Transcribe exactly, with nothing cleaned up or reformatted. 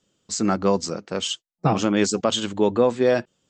synagodze też. Tak. Możemy je zobaczyć w Głogowie.